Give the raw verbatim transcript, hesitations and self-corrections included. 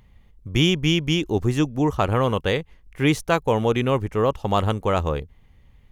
B B B অভিযোগবোৰ সাধাৰণতে ত্ৰিশটা কৰ্মদিনৰ ভিতৰত সমাধান কৰা হয়।